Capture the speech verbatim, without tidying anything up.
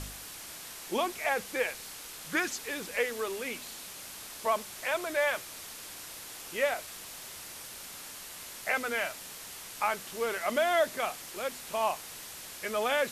Look at this. This is a release from Eminem. Yes, Eminem on Twitter. America, let's talk. In the last